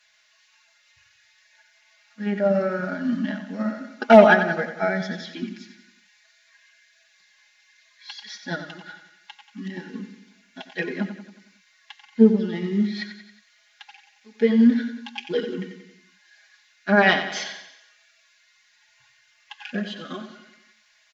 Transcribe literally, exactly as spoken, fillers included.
Radar network. Oh, I remember. R S S feeds. System. New. Oh, there we go. Google News. Open. Load. Alright. First off,